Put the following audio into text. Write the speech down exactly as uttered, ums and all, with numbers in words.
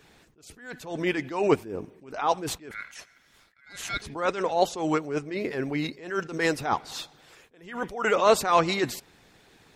The Spirit told me to go with them without misgivings. Six brethren also went with me, and we entered the man's house. And he reported to us how he had